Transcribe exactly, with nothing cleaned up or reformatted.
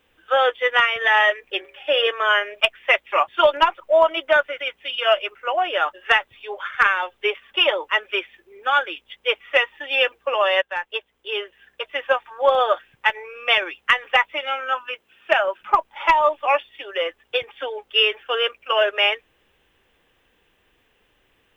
Virgin Islands, in Cayman, et cetera. So not only does it say to your employer that you have this skill and this knowledge, it says to the employer that it is it is of worth and merit, and that in and of itself propels our students into gainful employment.